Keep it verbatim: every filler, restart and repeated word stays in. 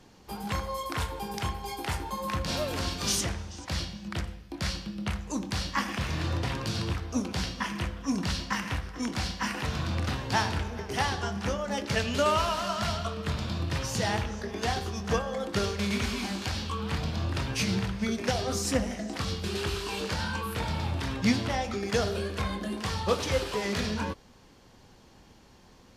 ゆなぎのおけてる